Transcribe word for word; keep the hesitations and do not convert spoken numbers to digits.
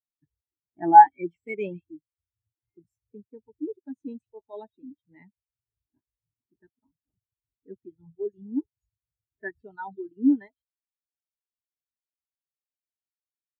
ela é diferente. Tem que ter um pouquinho de paciência com a cola quente, né? Fica pronto. Eu fiz um rolinho, tradicional rolinho, né?